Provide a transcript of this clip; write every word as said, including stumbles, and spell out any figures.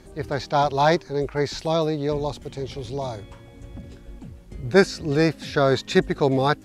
If they start late and increase slowly, yield loss potential is low. This leaf shows typical mite